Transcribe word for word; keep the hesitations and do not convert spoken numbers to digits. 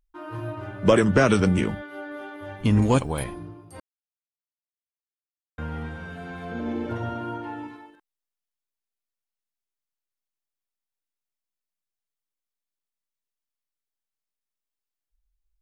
But I'm better than you. In what way?